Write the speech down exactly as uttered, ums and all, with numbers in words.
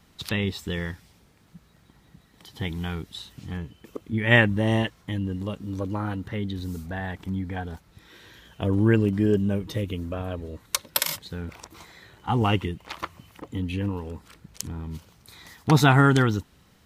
space there to take notes. And you add that and the, the line pages in the back, and you got a a really good note-taking Bible. So I like it in general. Um, once I heard there was a